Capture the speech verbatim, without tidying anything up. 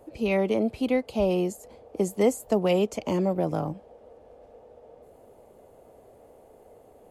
appeared in Peter Kay's Is This the Way to Amarillo?